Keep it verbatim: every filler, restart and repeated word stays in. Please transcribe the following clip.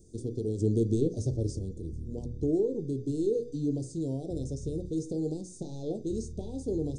Os solteirões de um bebê, essa aparição é incrível. Um ator, o bebê e uma senhora nessa cena, eles estão numa sala, eles passam numa